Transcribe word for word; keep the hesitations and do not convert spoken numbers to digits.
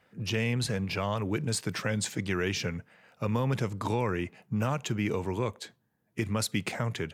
James and John witnessed the Transfiguration, a moment of glory not to be overlooked. It must be counted